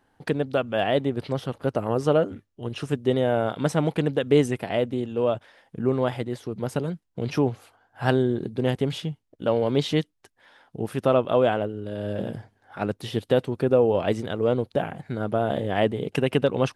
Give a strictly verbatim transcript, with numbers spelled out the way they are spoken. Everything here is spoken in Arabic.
ممكن نبدأ عادي ب اتناشر قطعة مثلا ونشوف الدنيا. مثلا ممكن نبدأ بيزك عادي اللي هو لون واحد اسود مثلا، ونشوف هل الدنيا هتمشي. لو ما مشيت وفي طلب قوي على ال على التيشيرتات وكده وعايزين الوان وبتاع، احنا بقى عادي كده كده القماش